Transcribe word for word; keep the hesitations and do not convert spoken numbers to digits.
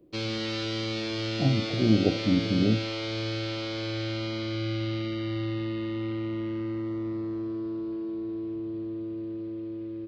I'm pretty listening to you.